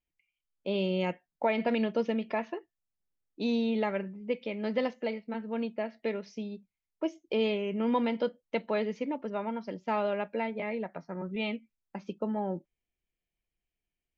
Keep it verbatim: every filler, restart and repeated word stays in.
eh, a cuarenta minutos de mi casa. Y la verdad es de que no es de las playas más bonitas, pero sí, pues eh, en un momento te puedes decir, no, pues vámonos el sábado a la playa y la pasamos bien, así como